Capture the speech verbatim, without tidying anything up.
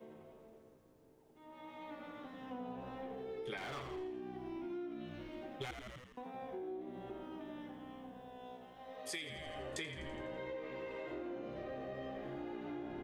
Claro, claro. Sí, sí.